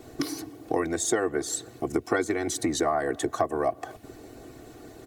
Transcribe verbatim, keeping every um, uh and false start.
or in the service of the president's desire to cover up.